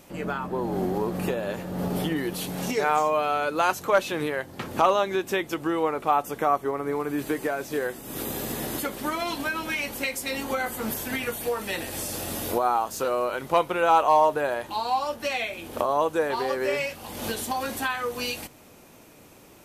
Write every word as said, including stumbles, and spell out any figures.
About. Whoa, okay. Huge. Huge. Now, uh, last question here. How long did it take to brew one of pots of coffee, one of the one of these big guys here? To brew, literally, it takes anywhere from three to four minutes. Wow, so, and pumping it out all day. All day. All day, all baby. All day, this whole entire week.